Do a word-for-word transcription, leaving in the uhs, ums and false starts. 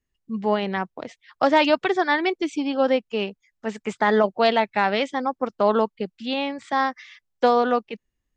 Buena, pues. O sea, yo personalmente sí digo de que, pues, que está loco de la cabeza, ¿no? Por todo lo que piensa, todo lo que